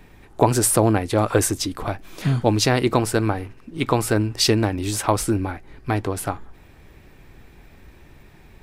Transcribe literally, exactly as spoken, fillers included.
光是收奶就要二十几块、嗯、我们现在一公升买一公升鲜奶，你去超市买卖多少？